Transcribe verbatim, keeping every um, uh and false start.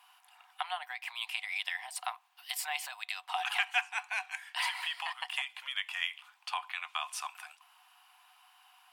I'm not a great communicator either. It's, um, it's nice that we do a podcast. Two people who can't communicate talking about something.